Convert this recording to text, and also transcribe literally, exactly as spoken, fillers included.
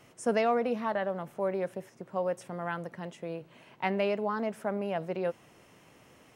So they already had, I don't know, forty or fifty poets from around the country, and they had wanted from me a video.